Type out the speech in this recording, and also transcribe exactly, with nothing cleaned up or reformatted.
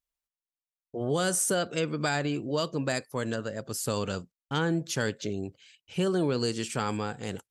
What's up, everybody? Welcome back for another episode of Unchurching, Healing Religious Trauma and